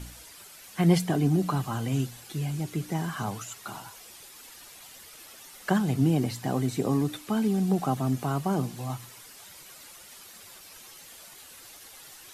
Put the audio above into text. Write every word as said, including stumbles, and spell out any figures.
Hänestä oli mukavaa leikkiä ja pitää hauskaa. Kallen mielestä olisi ollut paljon mukavampaa valvoa